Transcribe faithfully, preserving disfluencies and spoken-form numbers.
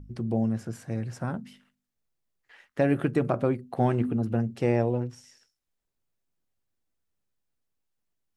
muito bom nessa série, sabe? Terry Crews tem um papel icônico nas Branquelas.